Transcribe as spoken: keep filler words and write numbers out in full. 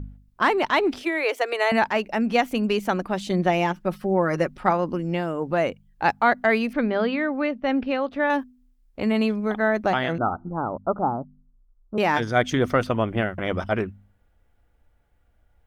I'm I'm curious. I mean, I, I I'm guessing based on the questions I asked before that probably no, but uh, are are you familiar with M K Ultra in any regard? Like, I am not. No. Okay. Yeah. It's actually the first time I'm hearing about it.